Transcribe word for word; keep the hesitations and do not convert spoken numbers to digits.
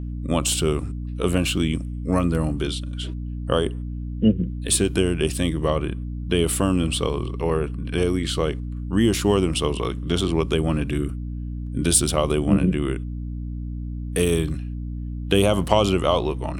wants to eventually run their own business, right? Mm-hmm. They sit there, they think about it, they affirm themselves, or they at least like reassure themselves like this is what they want to do and this is how they want to mm-hmm. do it, and they have a positive outlook on